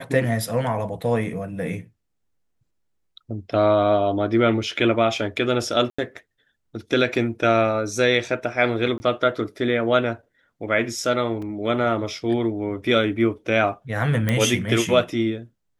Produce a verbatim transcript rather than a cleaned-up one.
تاني هيسألونا على بطايق ولا ايه؟ انت ما دي بقى المشكلة بقى، عشان كده انا سألتك. قلت لك انت ازاي خدت حاجة من غير البطاقة بتاعتي؟ قلت لي وانا وبعيد السنة و- وانا مشهور وفي اي بي وبتاع. يا عم ماشي واديك ماشي. دلوقتي.